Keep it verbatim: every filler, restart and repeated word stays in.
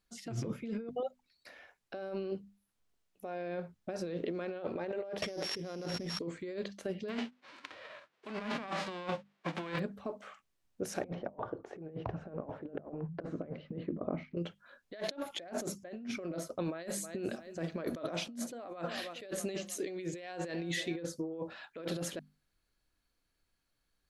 ich das so viel höre. Ähm, weil, weiß ich nicht, meine, meine Leute jetzt, die hören das nicht so viel tatsächlich. Und manchmal auch so, obwohl Hip-Hop ist eigentlich auch ziemlich, das hören auch viele Daumen. Das ist eigentlich nicht überraschend. Ja, ich glaube, Jazz ist Ben schon das am meisten, sag ich mal, überraschendste, aber ich höre jetzt nichts irgendwie sehr, sehr Nischiges, wo Leute das vielleicht